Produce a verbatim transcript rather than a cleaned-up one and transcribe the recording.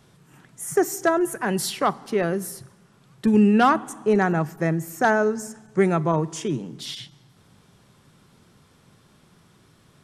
Systems and structures do not in and of themselves bring about change.